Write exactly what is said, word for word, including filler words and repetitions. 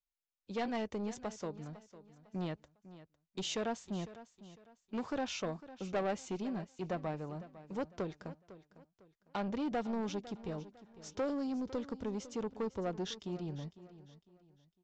Я на это не способна. Нет. Еще раз нет. Ну хорошо, сдалась Ирина и добавила. Вот только. Андрей давно уже кипел. Стоило ему только провести рукой по лодыжке Ирины.